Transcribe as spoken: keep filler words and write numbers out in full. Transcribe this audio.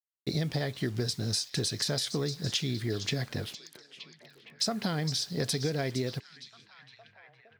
impact your business to successfully achieve your objective. Sometimes it's a good idea to